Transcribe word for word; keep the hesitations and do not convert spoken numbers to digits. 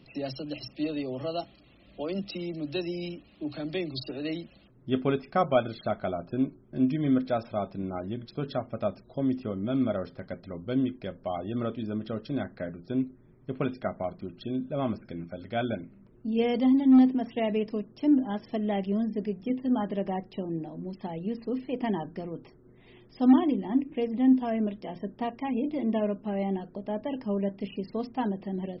siyaasadda xisbiyada iyo ururada oo intii muddadii uu kambeynku socday የፖለቲካ ባለድርሻ አካላትን እንዲሁም የምርጫ ስርዓትና የግጭቶች አፈታት ኮሚቴውን መመሪያዎች ተከትለው በሚገባ የምረጡ ዘመቻዎችን ያካሄዱትን የፖለቲካ ፓርቲዎችን ለማመስገን እንፈልጋለን። የደህንነት መስሪያ ቤቶችም አስፈላጊውን ዝግጅት ማድረጋቸውን ነው ሙሳ ዩሱፍ የተናገሩት። ሶማሊላንድ ፕሬዝዳንታዊ ምርጫ ስታካሂድ እንደ አውሮፓውያን አቆጣጠር ከ ሁለት ሺህ ሶስት ዓመተ ምህረት